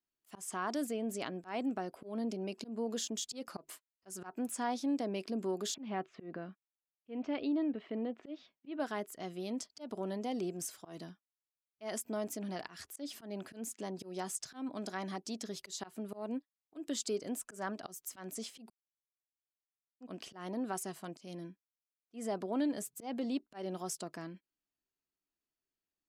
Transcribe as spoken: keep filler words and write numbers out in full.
Fassade sehen Sie an beiden Balkonen den mecklenburgischen Stierkopf, das Wappenzeichen der mecklenburgischen Herzöge. Hinter ihnen befindet sich, wie bereits erwähnt, der Brunnen der Lebensfreude. Er ist neunzehnhundertachtzig von den Künstlern Jo Jastram und Reinhard Dietrich geschaffen worden und besteht insgesamt aus zwanzig Figuren und kleinen Wasserfontänen. Dieser Brunnen ist sehr beliebt bei den Rostockern.